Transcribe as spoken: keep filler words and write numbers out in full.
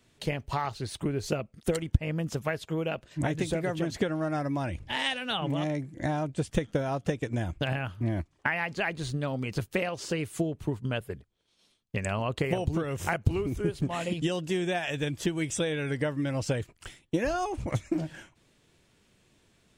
can't possibly screw this up. thirty payments. If I screw it up, I, I think the government's going to run out of money. I don't know. Well, yeah, I'll just take the. I'll take it now. Uh, yeah. I, I I just know me. It's a fail-safe, foolproof method. You know, okay, foolproof. I blew, I blew through this money. You'll do that, and then two weeks later, the government will say, you know,